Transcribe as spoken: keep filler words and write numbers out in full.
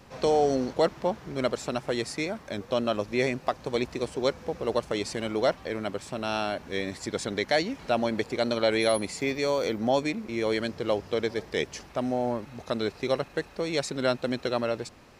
Todo un cuerpo de una persona fallecida, en torno a los diez impactos balísticos en su cuerpo, por lo cual falleció en el lugar. Era una persona en situación de calle. Estamos investigando con la brigada de homicidio, el móvil y obviamente los autores de este hecho. Estamos buscando testigos al respecto y haciendo levantamiento de cámaras de